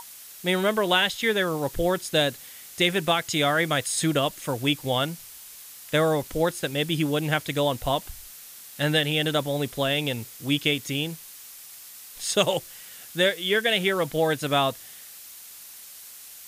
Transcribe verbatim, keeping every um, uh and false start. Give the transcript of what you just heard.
I mean, remember last year there were reports that David Bakhtiari might suit up for week one. There were reports that maybe he wouldn't have to go on P U P, and then he ended up only playing in week eighteen. So there, you're going to hear reports about